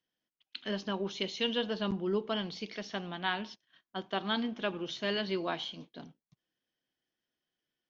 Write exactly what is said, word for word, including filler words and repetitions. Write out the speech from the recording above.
Les negociacions es desenvolupen en cicles setmanals alternant entre Brussel·les i Washington.